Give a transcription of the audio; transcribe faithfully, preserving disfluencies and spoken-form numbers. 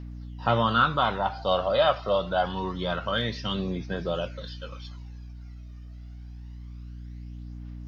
توانند بر رفتارهای افراد در مرورگرهایشان نیز نظارت داشته باشند.